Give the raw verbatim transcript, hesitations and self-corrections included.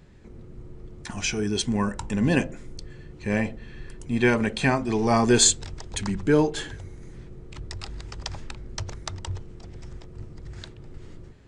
I'll show you this more in a minute. Okay, need to have an account that allow this to be built.